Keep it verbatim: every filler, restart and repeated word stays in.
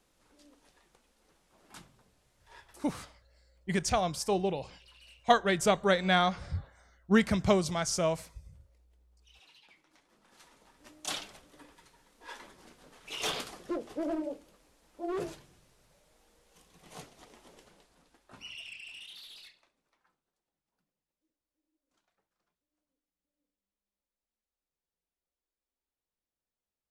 Whew. You can tell I'm still a little, heart rate's up right now. Recompose myself.